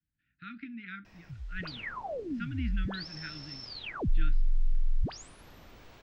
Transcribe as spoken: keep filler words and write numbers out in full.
How can the average, I don't know. Some of these numbers in housing just